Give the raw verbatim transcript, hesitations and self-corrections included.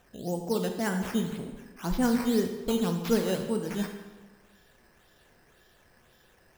我过得非常幸福，好像是非常罪恶，或者是